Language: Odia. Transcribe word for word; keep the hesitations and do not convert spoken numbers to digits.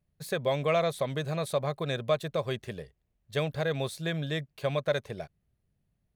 ପରେ ସେ ବଙ୍ଗଳାର ସମ୍ବିଧାନ ସଭାକୁ ନିର୍ବାଚିତ ହୋଇଥିଲେ, ଯେଉଁଠାରେ ମୁସଲିମ୍ ଲିଗ୍ କ୍ଷମତାରେ ଥିଲା ।